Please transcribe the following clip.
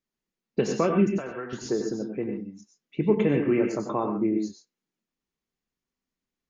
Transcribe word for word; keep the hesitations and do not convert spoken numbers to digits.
Despite these divergences in opinions, people can agree on some common views.